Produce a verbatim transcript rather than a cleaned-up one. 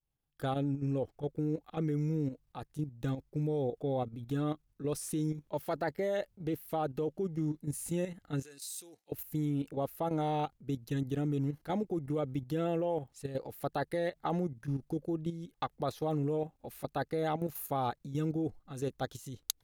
Kano kokun amemu atidan kumo ko Abidjan lɔsɛn ɔfatakɛ be fa dɔ koju nsien anzɛ nso ɔfin wafanga be jɛnjɛran menu kamu ko ju Abidjan lɔ sɛ ɔfatakɛ amu ju kokodi akpasuanu lɔ ɔfatakɛ amu fa iyango anzɛ takisi.